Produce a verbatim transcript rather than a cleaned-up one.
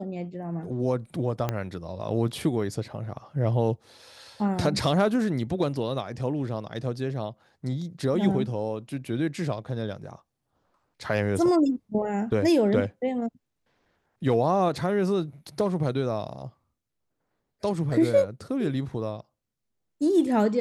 你还知道吗？我我当然知道了，我去过一次长沙，然后它嗯长沙就是你不管走到哪一条路上，哪一条街上，你一只要一回嗯，头，就绝对至少看见两家茶颜悦色。这么离谱啊？对那有人排对，队吗？有啊，茶颜悦色到处排队的啊，到处排可是队，特别离谱的。一条街